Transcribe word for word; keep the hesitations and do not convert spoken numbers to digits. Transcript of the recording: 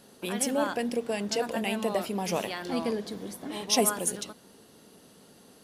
Pinților pentru că încep înainte de a fi majore. Adică la ce vârstă? șaisprezece.